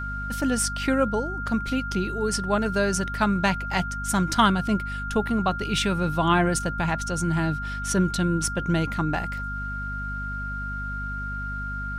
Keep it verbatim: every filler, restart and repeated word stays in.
Syphilis curable completely, or is it one of those that come back at some time? I think talking about the issue of a virus that perhaps doesn't have symptoms but may come back.